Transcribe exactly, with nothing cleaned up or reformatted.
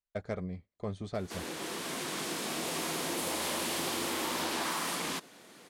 la carne con su salsa.